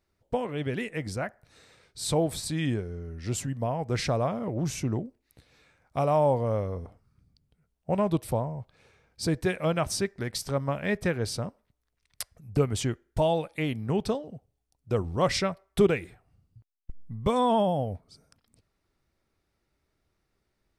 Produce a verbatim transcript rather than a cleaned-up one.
pas révélé exact, sauf si euh, je suis mort de chaleur ou sous l'eau. Alors, euh, on en doute fort. C'était un article extrêmement intéressant de M. Paul A. Nuttall de Russia Today. Bon,